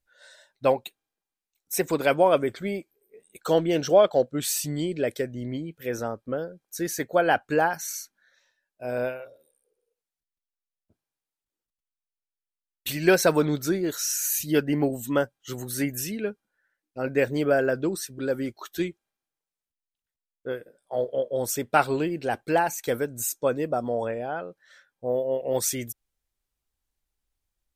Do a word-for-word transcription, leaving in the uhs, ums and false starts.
Donc, tu sais, il faudrait voir avec lui combien de joueurs qu'on peut signer de l'académie présentement. Tu sais, c'est quoi la place? Euh... Puis là, ça va nous dire s'il y a des mouvements. Je vous ai dit, là, dans le dernier balado, si vous l'avez écouté, euh, on, on, on s'est parlé de la place qu'il y avait disponible à Montréal. On, on, on s'est dit